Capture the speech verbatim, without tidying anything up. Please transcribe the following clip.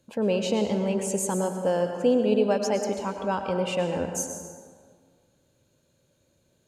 information and links to some of the clean beauty websites we talked about in the show notes.